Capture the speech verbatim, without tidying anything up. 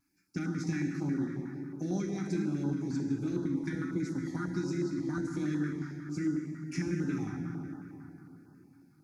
to understand cardio. All you have to know is they're developing therapies for heart disease and heart failure through cannabidiol.